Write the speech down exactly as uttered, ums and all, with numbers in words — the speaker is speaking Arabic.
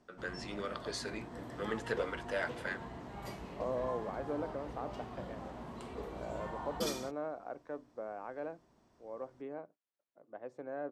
بنزين ولا القصه دي، المهم انت تبقى مرتاح، فاهم؟ اه وعايز اقول لك كمان ساعات بحتاج يعني آه، بفضل ان انا اركب آه، عجله واروح بيها، بحس ان هي